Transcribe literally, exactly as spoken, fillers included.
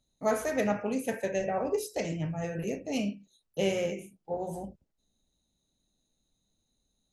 Agora você vê, na Polícia Federal eles têm, a maioria tem. É, esse povo.